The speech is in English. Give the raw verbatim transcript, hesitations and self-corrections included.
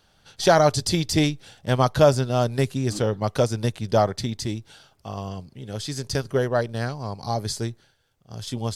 Shout out to T T and my cousin uh, Nikki. It's her, my cousin Nikki's daughter, T T. Um, you know, she's in tenth grade right now. Um, obviously, uh, she wants